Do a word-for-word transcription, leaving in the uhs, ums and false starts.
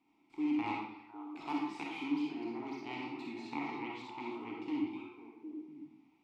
Comment sections and more than to Star Wars twenty fourteen.